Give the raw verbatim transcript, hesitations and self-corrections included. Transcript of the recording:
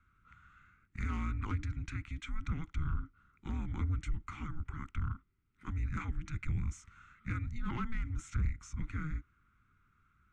And I didn't take you to a doctor. Um, I went to a chiropractor. I mean, how ridiculous. And, you know, I made mistakes, okay?